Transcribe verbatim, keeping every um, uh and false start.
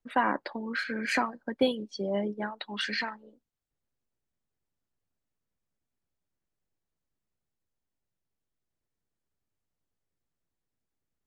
无法同时上和电影节一样同时上映。